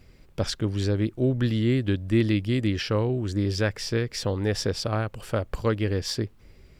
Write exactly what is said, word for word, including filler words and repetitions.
parce que vous avez oublié de déléguer des choses, des accès qui sont nécessaires pour faire progresser